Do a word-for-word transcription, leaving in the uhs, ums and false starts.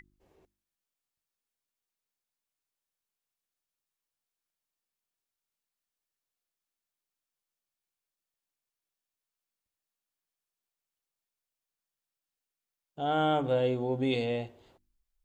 हाँ भाई वो भी है।